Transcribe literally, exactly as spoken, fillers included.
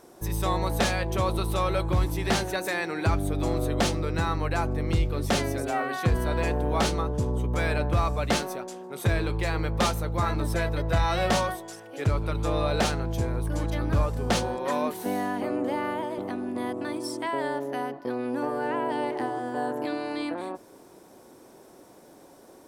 Si somos hechos o solo coincidencias, en un lapso de un segundo enamoraste mi conciencia. La belleza de tu alma supera tu apariencia. No sé lo que me pasa cuando se trata de vos. Quiero estar toda la noche escuchando tu voz. I'm feeling that I'm not myself. I don't know why I love you.